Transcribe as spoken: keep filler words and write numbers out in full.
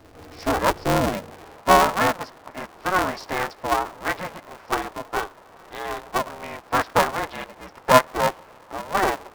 Sure, absolutely. Uh, R I P is, it literally stands for Rigid Inflatable Boat. And what we mean first by rigid is the fact that the lid